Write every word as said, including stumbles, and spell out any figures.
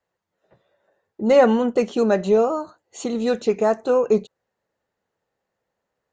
Né à Montecchio Maggiore, Silvio Ceccato est